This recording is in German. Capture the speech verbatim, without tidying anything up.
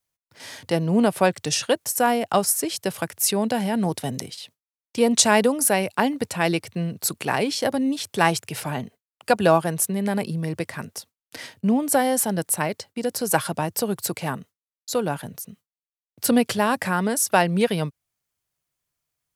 Der nun erfolgte Schritt sei aus Sicht der Fraktion daher notwendig. Die Entscheidung sei allen Beteiligten zugleich aber nicht leicht gefallen, gab Lorenzen in einer E-Mail bekannt. Nun sei es an der Zeit, wieder zur Sacharbeit zurückzukehren, so Lorenzen. Zum Eklat kam es, weil Miriam